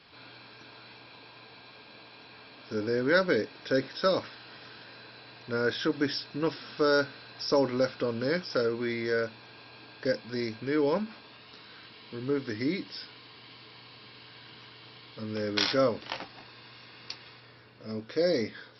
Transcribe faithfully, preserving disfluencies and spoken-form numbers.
So there we have it, take it off. Now there should be enough uh, solder left on there, so we uh, get the new one, remove the heat, and there we go. Okay,